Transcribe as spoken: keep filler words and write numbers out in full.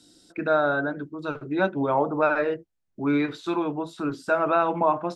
كده لاند كروزر ديت، ويقعدوا بقى ايه، ويفصلوا يبصوا للسما بقى هم